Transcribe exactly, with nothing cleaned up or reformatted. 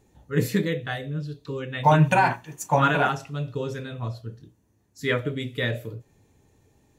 But if you get diagnosed with COVID nineteen, contract, it's contract. Last month goes in a hospital. So you have to be careful.